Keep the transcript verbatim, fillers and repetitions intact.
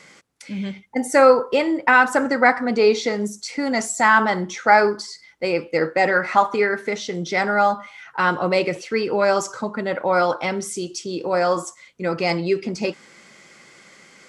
Mm-hmm. And so in uh, some of the recommendations, tuna, salmon, trout, they, they're better, healthier fish in general. Um, omega three oils, coconut oil, M C T oils. You know, again, you can take